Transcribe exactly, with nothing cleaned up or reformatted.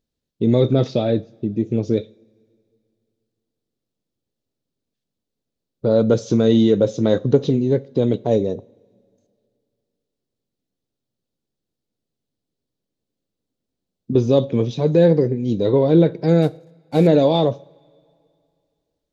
يموت نفسه عادي، يديك نصيحة. فبس ما ي... بس ما ياخدكش من ايدك تعمل حاجة يعني. بالظبط، مفيش حد هياخدك من ايدك. هو قال لك انا انا لو اعرف.